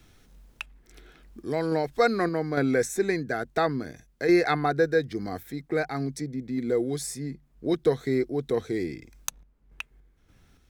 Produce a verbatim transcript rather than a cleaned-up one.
Lɔlɔ̃ ƒe nɔnɔme le cylinder tame eye amadede dzomafi kple aŋutiɖiɖi le wo si wotɔxɛ wotɔxɛ.